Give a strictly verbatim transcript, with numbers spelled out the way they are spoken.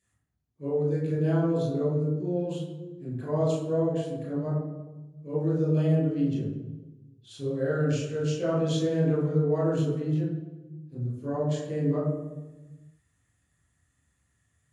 over the canals and over the pools, and caused frogs to come up over the land of Egypt. So Aaron stretched out his hand over the waters of Egypt, and the frogs came up